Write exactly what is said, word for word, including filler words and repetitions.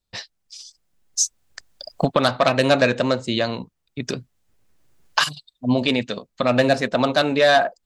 Aku pernah pernah dengar dari teman sih yang itu. Ah, mungkin itu. Pernah dengar sih teman kan dia